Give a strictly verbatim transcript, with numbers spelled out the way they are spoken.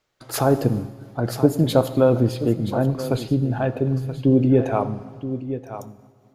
Zeiten, als Wissenschaftler sich wegen Meinungsverschiedenheiten duelliert haben.